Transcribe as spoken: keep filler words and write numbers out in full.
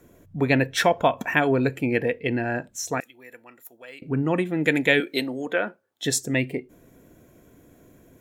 we're going to chop up how we're looking at it in a slightly weird and wonderful way. We're not even going to go in order, just to make it